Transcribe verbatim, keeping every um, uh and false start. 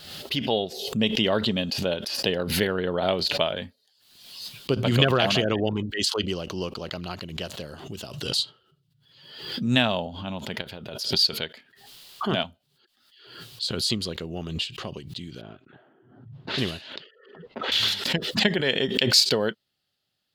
people make the argument that they are very aroused by. But by you've never actually had a woman basically be like, look, like I'm not going to get there without this. No, I don't think I've had that specific. Huh. No. So it seems like a woman should probably do that. Anyway. They're, they're going to extort